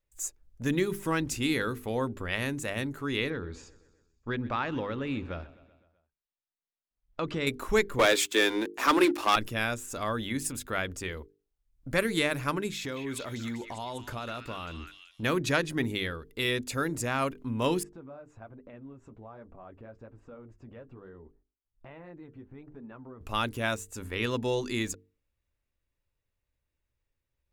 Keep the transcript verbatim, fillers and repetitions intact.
It's the new frontier for brands and creators. Written by Laura Leiva. Okay, quick question. How many podcasts are you subscribed to? Better yet, how many shows are you all caught up on? No judgment here. It turns out most of us have an endless supply of podcast episodes to get through. And if you think the number of podcasts available is